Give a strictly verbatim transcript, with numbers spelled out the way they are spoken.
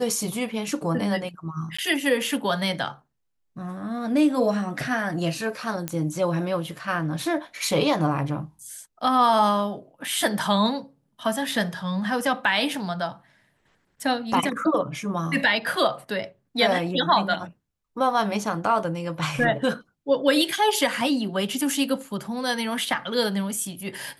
对，喜剧片是国内的那个吗？是是是国内的。啊，那个我好像看也是看了简介，我还没有去看呢。是是谁演的来着？呃，沈腾好像沈腾，还有叫白什么的，叫一个白叫客是对吗？白客，对，演的对，挺好的。演那个万万没想到的那个白对，客。我我一开始还以为这就是一个普通的那种傻乐的那种喜剧，